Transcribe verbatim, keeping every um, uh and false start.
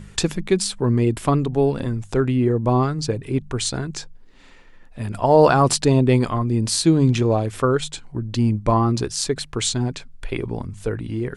Certificates were made fundable in thirty-year bonds at eight percent, and all outstanding on the ensuing July first were deemed bonds at six percent, payable in thirty years.